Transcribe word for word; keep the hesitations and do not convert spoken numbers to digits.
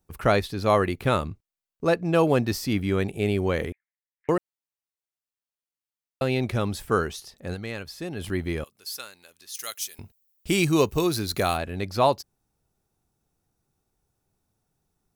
of Christ has already come. Let no one deceive you in any way. For rebellion comes first, and the man of sin is revealed, the son of destruction. He who opposes God and exalts